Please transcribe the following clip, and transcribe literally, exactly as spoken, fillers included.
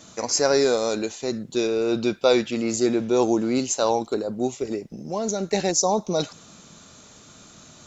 Et en sérieux, hein, le fait de ne pas utiliser le beurre ou l'huile, ça rend que la bouffe, elle est moins intéressante, malheureusement.